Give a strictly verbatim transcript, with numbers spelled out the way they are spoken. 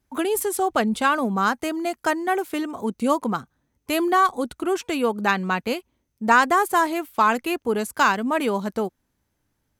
ઓગણીસસો પંચાણુંમાં તેમને કન્નડ ફિલ્મ ઉદ્યોગમાં તેમના ઉત્કૃષ્ટ યોગદાન માટે દાદાસાહેબ ફાળકે પુરસ્કાર મળ્યો હતો.